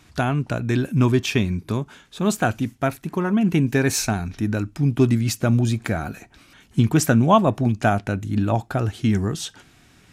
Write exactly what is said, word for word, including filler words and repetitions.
ottanta del Novecento sono stati particolarmente interessanti dal punto di vista musicale. In questa nuova puntata di Local Heroes